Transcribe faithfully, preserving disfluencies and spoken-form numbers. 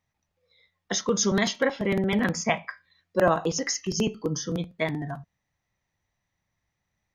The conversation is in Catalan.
Es consumeix preferentment en sec, però és exquisit consumit tendre.